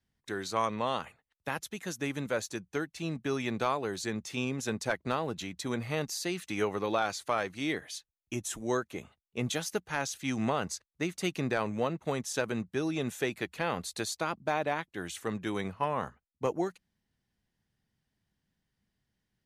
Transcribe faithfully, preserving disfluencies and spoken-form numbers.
online. That's because they've invested thirteen billion dollars in teams and technology to enhance safety over the last five years. It's working. In just the past few months, they've taken down one point seven billion fake accounts to stop bad actors from doing harm. But we're